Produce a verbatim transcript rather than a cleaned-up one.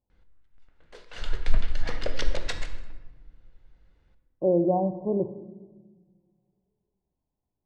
Ee, yani şöyle